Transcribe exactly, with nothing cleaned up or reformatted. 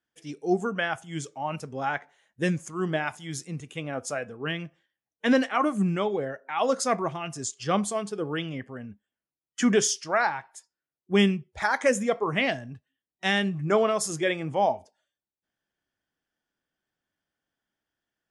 over Matthews onto Black, then threw Matthews into King outside the ring. And then out of nowhere, Alex Abrahantes jumps onto the ring apron to distract when Pac has the upper hand and no one else is getting involved.